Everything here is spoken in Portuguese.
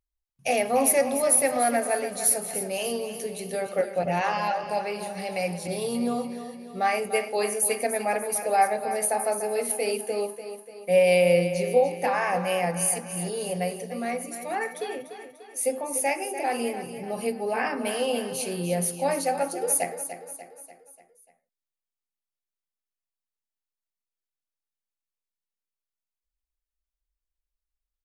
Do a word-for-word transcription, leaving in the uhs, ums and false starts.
É, vão ser duas semanas ali de sofrimento, de dor corporal, talvez de um remedinho, mas depois eu sei que a memória muscular vai começar a fazer o efeito, eh, de voltar, né, a disciplina e tudo mais. E fora que você consegue entrar ali no regularmente e as coisas, já tá tudo certo.